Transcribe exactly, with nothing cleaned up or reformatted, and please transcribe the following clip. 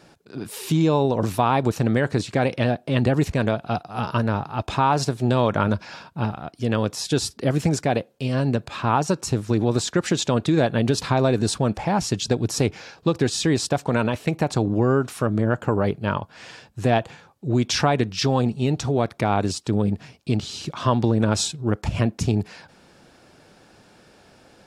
feel or vibe within America is you got to end everything on a, a on a, a positive note. On a, uh, you know, it's just everything's got to end positively. Well, the scriptures don't do that, and I just highlighted this one passage that would say, "Look, there's serious stuff going on." And I think that's a word for America right now, that we try to join into what God is doing in humbling us, repenting.